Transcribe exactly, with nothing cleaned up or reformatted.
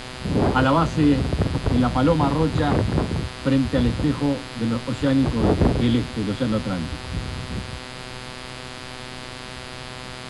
a la base en la Paloma Rocha, frente al espejo de los oceánicos del este, del Océano Atlántico.